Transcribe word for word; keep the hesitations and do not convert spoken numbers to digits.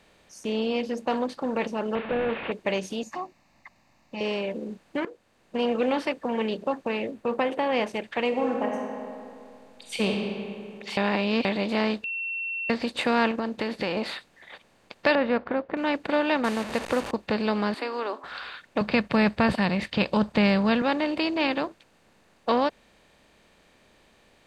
Sí, eso estamos conversando todo lo que precisa. Eh, ¿no? Ninguno se comunicó, fue, fue falta de hacer preguntas. Sí, se va a ir. Ella ha dicho algo antes de eso. Pero yo creo que no hay problema, no te preocupes, lo más seguro. Lo que puede pasar es que o te devuelvan el dinero o